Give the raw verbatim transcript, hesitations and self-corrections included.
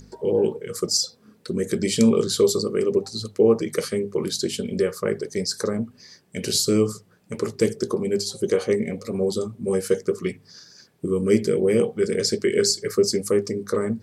all efforts to make additional resources available to support the Ikageng Police Station in their fight against crime and to serve and protect the communities of Ikageng and Promosa more effectively. We were made aware that the S A P S efforts in fighting crime